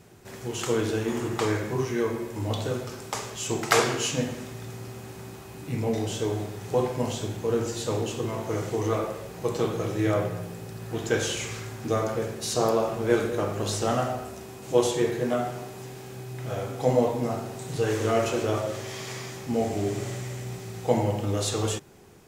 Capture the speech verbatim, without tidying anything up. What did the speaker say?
U svojoj zaidu koje je pružio motel su odlični i mogu se u potpunosti uporediti sa uslovima koje pruža hotel Kardijal u Tesiću. Dakle, sala velika, prostrana, osvijetljena, komotna za igrače da mogu komotno da se osjećaju.